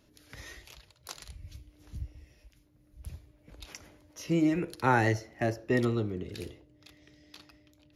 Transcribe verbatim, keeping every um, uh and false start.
Team Eyes has been eliminated.